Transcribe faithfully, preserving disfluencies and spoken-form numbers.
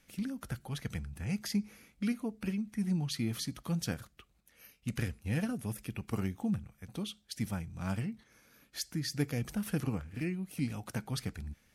χίλια οκτακόσια πενήντα έξι, λίγο πριν τη δημοσίευση του κοντσέρτου. Η πρεμιέρα δόθηκε το προηγούμενο έτος στη Βαϊμάρη στις δεκαεπτά Φεβρουαρίου χίλια οκτακόσια πενήντα.